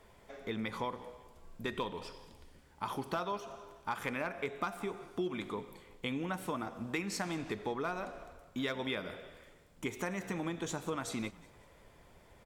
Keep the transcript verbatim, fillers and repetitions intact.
el mejor de todos, ajustados a generar espacio público en una zona densamente poblada y agobiada, que está en este momento esa zona sin